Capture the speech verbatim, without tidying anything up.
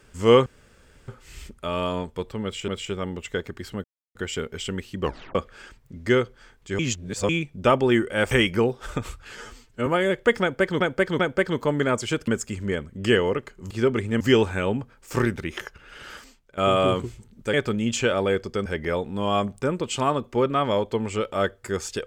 V. A potom ešte, ešte tam, počkaj, aké písmo, ešte, ešte mi chýba. G. W F Hegel. Majú peknú, peknú, peknú, peknú kombináciu všetkých nemeckých mien. Georg, dobrých nem Wilhelm, Friedrich. Uh, tak je to Nietzsche, ale je to ten Hegel. No a tento článok pojednáva o tom, že ak ste